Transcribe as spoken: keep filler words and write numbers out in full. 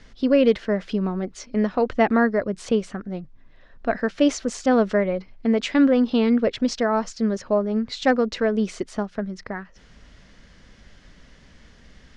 He waited for a few moments, in the hope that Margaret would say something, but her face was still averted, and the trembling hand which Mister Austen was holding struggled to release itself from his grasp.